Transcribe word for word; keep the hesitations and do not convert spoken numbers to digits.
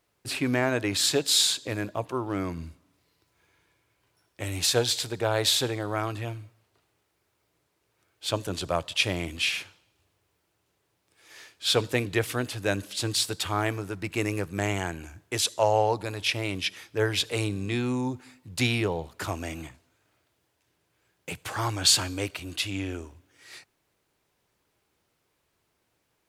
humanity sits in an upper room, and he says to the guys sitting around him, something's about to change. Something different than since the time of the beginning of man. It's all going to change. There's a new deal coming. A promise I'm making to you.